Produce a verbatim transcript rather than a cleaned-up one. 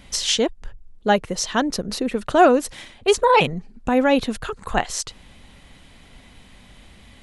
This ship, like this handsome suit of clothes, is mine by right of conquest.